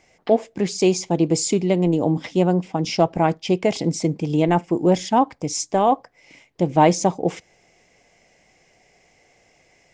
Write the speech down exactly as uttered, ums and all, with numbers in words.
of proses wat die besoedeling in die omgewing van Shoprite Checkers in Sint Helena veroorsaak, te staak, te wysig of